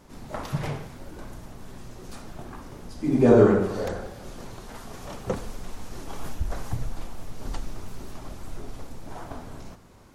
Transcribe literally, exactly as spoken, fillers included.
Let's be together in prayer.